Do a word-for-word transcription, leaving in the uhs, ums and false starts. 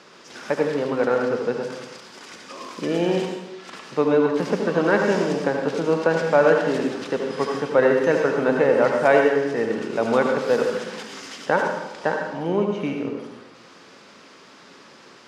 Hay que ya me agarraron de sorpresa. Y pues me gusta este personaje, me encantó sus dos espadas porque se parece al personaje de Darkseid, de la muerte, pero está, está muy chido.